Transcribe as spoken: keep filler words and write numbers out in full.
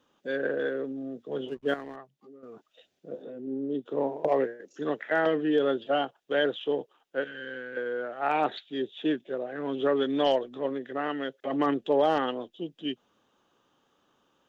eh, come si chiama? Eh, Mico, vabbè, Pino Calvi era già verso eh, Aschi, eccetera, erano già del nord, Gorni Kramer, Mantovano, tutti